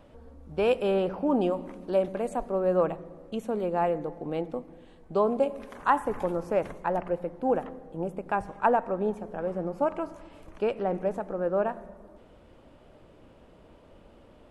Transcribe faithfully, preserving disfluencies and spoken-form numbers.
de eh, junio, la empresa proveedora hizo llegar el documento donde hace conocer a la prefectura, en este caso a la provincia a través de nosotros, que la empresa proveedora